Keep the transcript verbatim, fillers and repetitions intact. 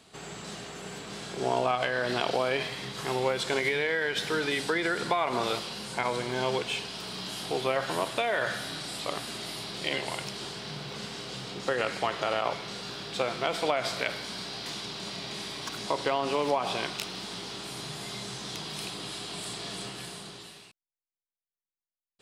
We want to allow air in that way. The only way it's going to get air is through the breather at the bottom of the housing now, which pulls air from up there. So anyway, I figured I'd point that out. So that's the last step. Hope y'all enjoyed watching it.